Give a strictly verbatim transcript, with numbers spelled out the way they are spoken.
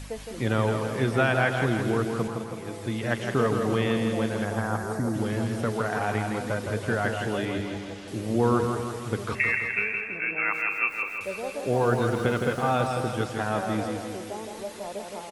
You know, is that actually worth the, the extra win, win and a half, two wins that we're adding with that pitcher actually worth the cost? Or does it benefit us to just have these